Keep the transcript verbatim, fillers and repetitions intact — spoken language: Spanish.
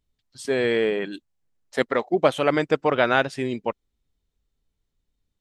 se, se preocupa solamente por ganar sin importar